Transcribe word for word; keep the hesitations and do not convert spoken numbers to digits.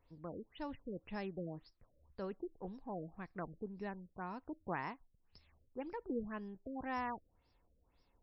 bởi Social Traders, tổ chức ủng hộ hoạt động kinh doanh có kết quả. Giám đốc điều hành Tora